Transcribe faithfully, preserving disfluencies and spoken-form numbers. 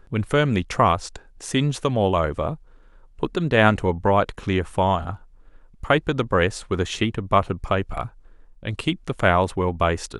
When firmly trussed, singe them all over, put them down to a bright clear fire, paper the breasts with a sheet of buttered paper, and keep the fowls well basted.